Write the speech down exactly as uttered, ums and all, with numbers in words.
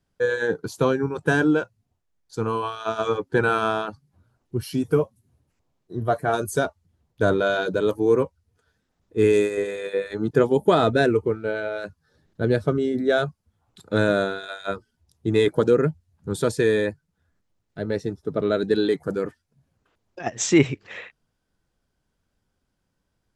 Eh, sto in un hotel, sono appena uscito in vacanza dal, dal lavoro e mi trovo qua, bello, con eh, la mia famiglia eh, in Ecuador. Non so se hai mai sentito parlare dell'Ecuador. Eh, sì,